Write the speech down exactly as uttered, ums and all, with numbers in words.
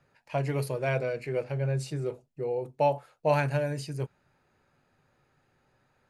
他这个所在的这个他跟他妻子有包包含他跟他妻子。